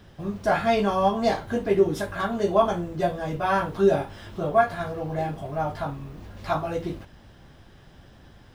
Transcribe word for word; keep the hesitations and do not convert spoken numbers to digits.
ผมจะให้น้องเนี่ยขึ้นไปดูสักครั้งหนึ่งว่ามันยังไงบ้างเผื่อเผื่อว่าทางโรงแรมของเราทำทำอะไรผิด